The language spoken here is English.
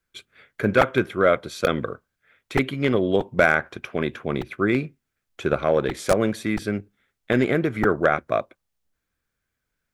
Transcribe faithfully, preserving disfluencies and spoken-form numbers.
conducted throughout December, taking in a look back to twenty twenty-three, to the holiday selling season, and the end-of-year wrap-up.